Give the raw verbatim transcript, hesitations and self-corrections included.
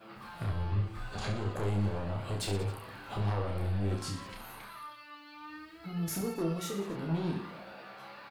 嗯，很有规模，而且很好玩的音乐季。嗯，什么古墓是不是古墓？